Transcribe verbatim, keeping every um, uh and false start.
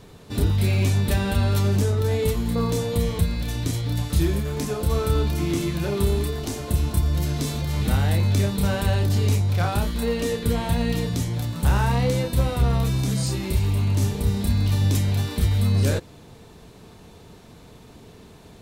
Looking down the rainbow to the world below, like a magic carpet ride high above the sea.